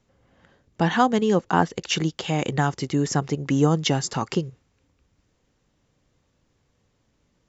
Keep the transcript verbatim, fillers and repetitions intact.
But how many of us actually care enough to do something beyond just talking?